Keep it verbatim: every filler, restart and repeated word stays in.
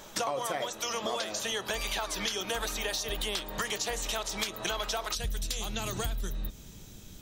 Oh, once through them away. Send your bank account to me, you'll never see that shit again. Bring a Chase account to me, and I'ma drop a check for ten. I'm not a rapper.